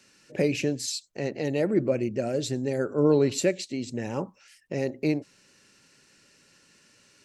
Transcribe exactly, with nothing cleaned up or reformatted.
patients, and, and everybody does, in their early sixties now. And in